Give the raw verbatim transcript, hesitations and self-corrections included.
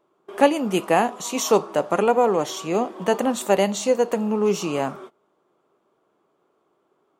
Cal indicar si s'opta per l'avaluació de transferència de tecnologia.